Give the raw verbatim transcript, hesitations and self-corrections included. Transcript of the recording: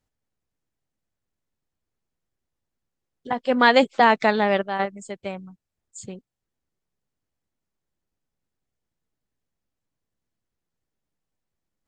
Las que más destacan, la verdad, en ese tema. Sí.